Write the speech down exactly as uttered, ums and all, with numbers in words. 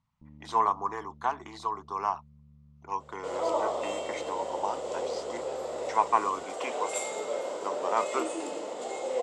Ils ont la monnaie locale et ils ont le dollar. Donc, euh, c'est un pays que je te recommande à visiter. Tu ne vas pas le regretter, quoi. Donc, voilà un peu.